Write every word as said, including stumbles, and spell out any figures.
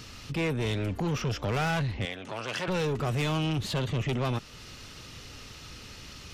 Que del curso escolar, el consejero de Educación, Sergio Silva